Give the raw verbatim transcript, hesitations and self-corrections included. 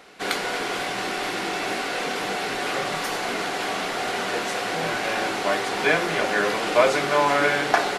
Lights dim, you'll hear a little buzzing noise.